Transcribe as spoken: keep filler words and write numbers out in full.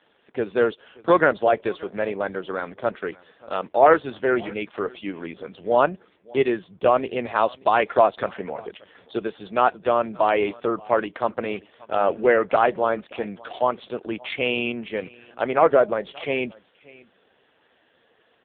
because there's programs like this with many lenders around the country. Um, ours is very unique for a few reasons. One, it is done in-house by Cross Country Mortgage. So this is not done by a third-party company uh, where guidelines can constantly change. And I mean, our guidelines change